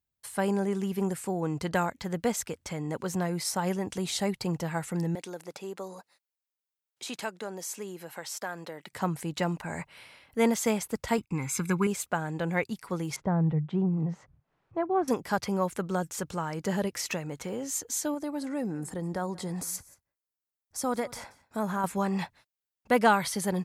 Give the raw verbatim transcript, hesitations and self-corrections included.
finally leaving the phone to dart to the biscuit tin that was now silently shouting to her from the middle of the table. She tugged on the sleeve of her standard, comfy jumper, then assessed the tightness of the waistband on her equally standard jeans. It wasn't cutting off the blood supply to her extremities, so there was room for indulgence. Sod it, I'll have one. Big arse is an